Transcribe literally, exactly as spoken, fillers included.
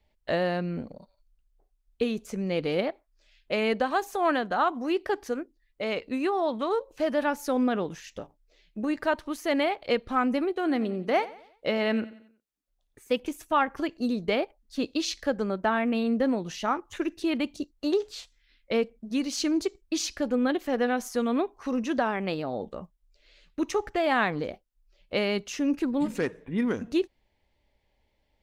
e, eğitimleri. E, daha sonra da BÜİKAD'ın e, üye olduğu federasyonlar oluştu. BÜİKAD bu sene e, pandemi döneminde e, sekiz farklı ilde ki İş Kadını Derneği'nden oluşan Türkiye'deki ilk e, girişimci İş Kadınları Federasyonu'nun kurucu derneği oldu. Bu çok değerli. E, çünkü bunu... GİFED değil mi? GİFED